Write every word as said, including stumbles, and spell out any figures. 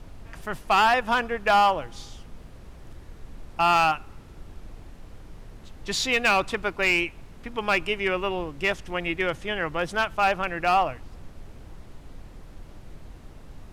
for five hundred dollars. Uh, just so you know, typically people might give you a little gift when you do a funeral, but it's not five hundred dollars.